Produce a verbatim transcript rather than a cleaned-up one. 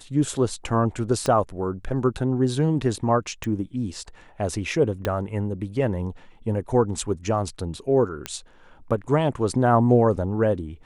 useless turn to the southward, Pemberton resumed his march to the east, as he should have done in the beginning, in accordance with Johnston's orders. But Grant was now more than ready.